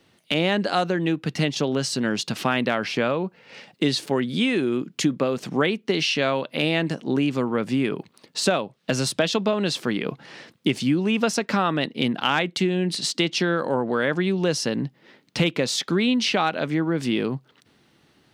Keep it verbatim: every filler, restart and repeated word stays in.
and other new potential listeners to find our show is for you to both rate this show and leave a review. So, as a special bonus for you, if you leave us a comment in iTunes, Stitcher, or wherever you listen, take a screenshot of your review,